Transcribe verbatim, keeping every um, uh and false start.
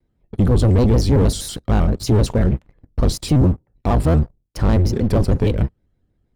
equals omega zero, uh, zero squared plus two alpha times delta theta.